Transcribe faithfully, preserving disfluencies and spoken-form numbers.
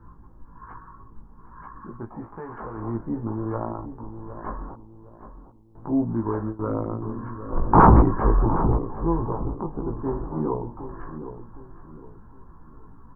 Il persistente nei miei film, nella, nella pubblico e nella chiesa, non lo so, forse perché io